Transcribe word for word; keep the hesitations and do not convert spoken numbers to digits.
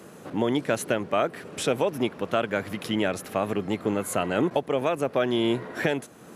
Monika Stępak, przewodnik po targach wikliniarstwa w Rudniku nad Sanem. Oprowadza pani chętnie